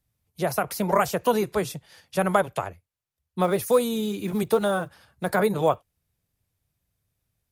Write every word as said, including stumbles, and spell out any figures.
Já sabe que se emborracha todo e depois já não vai votar. Uma vez foi e vomitou na, na cabine de voto.